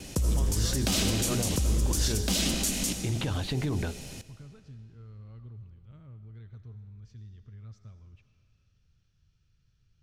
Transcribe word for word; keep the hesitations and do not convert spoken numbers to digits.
എനിക്ക് ആശങ്കയുണ്ട്. Показатель огромный, да, благодаря которому население прирастало очень.